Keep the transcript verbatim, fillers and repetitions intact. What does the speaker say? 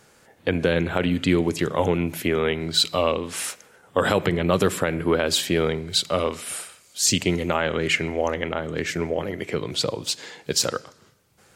And then how do you deal with your own feelings of, or helping another friend who has feelings of seeking annihilation, wanting annihilation, wanting to kill themselves, et cetera?